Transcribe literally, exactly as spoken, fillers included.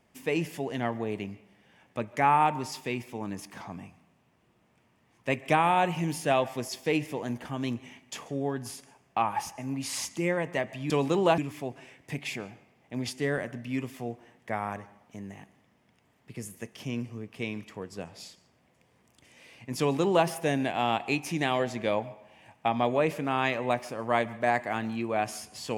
faithful in our waiting, but God was faithful in his coming. That God himself was faithful in coming towards us. And we stare at that beautiful, so a little less beautiful picture, and we stare at the beautiful God in that, because it's the King who came towards us. And so a little less than uh, eighteen hours ago, uh, my wife and I, Alexa, arrived back on U S soil.